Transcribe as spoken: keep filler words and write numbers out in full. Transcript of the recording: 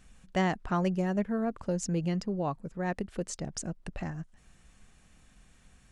that, Polly gathered her up close and began to walk with rapid footsteps up the path.